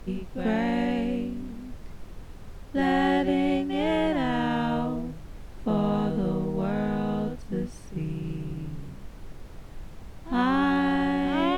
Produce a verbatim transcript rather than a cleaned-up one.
Be great, letting it out for the world to see. I